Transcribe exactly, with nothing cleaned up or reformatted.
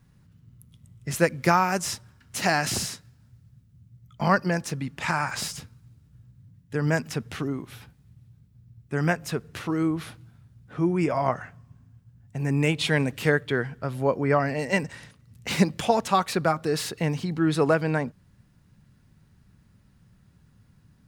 is that God's tests aren't meant to be passed. They're meant to prove. They're meant to prove who we are and the nature and the character of what we are. And, and, and Paul talks about this in Hebrews eleven nine.